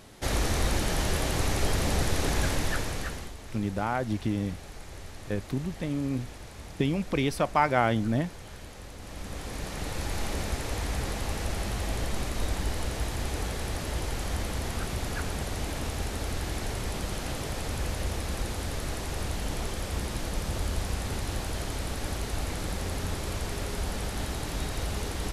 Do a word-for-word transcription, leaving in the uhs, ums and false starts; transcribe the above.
Oportunidade, que é, tudo tem, tem um preço a pagar, né?